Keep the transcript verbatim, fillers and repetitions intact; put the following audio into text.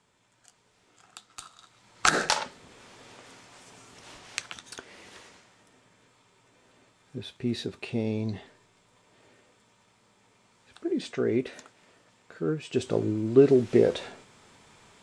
This piece of cane is pretty straight, curves just a little bit